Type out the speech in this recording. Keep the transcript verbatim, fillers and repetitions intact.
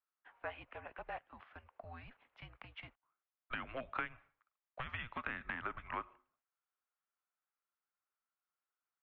Và hẹn gặp lại các bạn ở phần cuối trên kênh truyện. Để ủng hộ kênh, quý vị có thể để lại bình luận